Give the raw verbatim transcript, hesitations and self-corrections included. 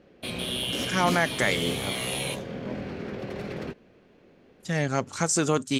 ข้าวหน้าไก่ครับใช่ครับคัตสึโทจิ